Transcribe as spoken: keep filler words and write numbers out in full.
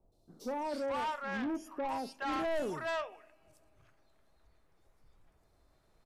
Soare, lupta cu răul.